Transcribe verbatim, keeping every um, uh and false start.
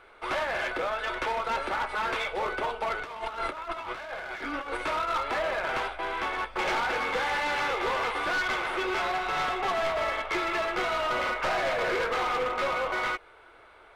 해 저녁보다 사상이 울퉁불퉁한 사랑해 그런 사랑해 아름다워 사랑스러워 그래 너 해 바로 너